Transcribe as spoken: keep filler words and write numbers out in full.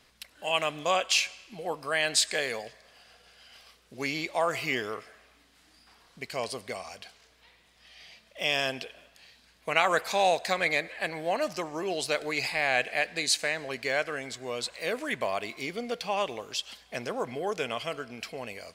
On a much more grand scale, we are here because of God. And when I recall coming in, and one of the rules that we had at these family gatherings was everybody, even the toddlers, and there were more than one hundred twenty of